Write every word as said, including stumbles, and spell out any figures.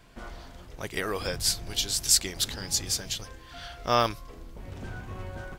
like arrowheads, which is this game's currency essentially. Um,